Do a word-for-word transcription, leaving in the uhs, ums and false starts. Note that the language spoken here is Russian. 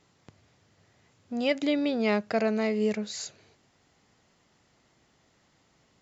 не для меня коронавирус